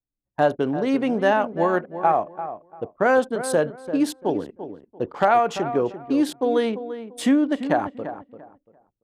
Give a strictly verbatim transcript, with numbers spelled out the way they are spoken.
has been leaving that word out. The president said peacefully. The crowd should go peacefully to the Capitol.